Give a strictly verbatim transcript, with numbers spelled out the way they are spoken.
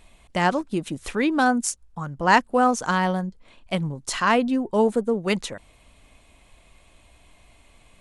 That'll give you three months on Blackwell's Island and will tide you over the winter.